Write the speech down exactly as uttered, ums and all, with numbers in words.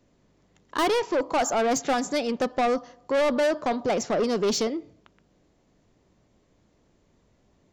Are there food courts or restaurants near Interpol Global Complex for Innovation?